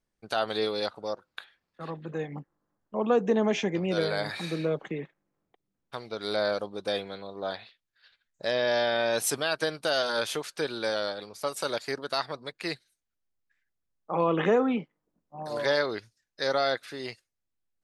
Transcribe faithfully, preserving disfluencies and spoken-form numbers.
انت عامل ايه وايه اخبارك؟ يا رب دايما. والله الدنيا ماشية الحمد جميلة، يعني لله. الحمد لله بخير. الحمد لله يا رب دايما والله. آه سمعت انت؟ شفت ال- المسلسل الاخير بتاع احمد مكي؟ هو الغاوي. اه. الغاوي. ايه رأيك فيه؟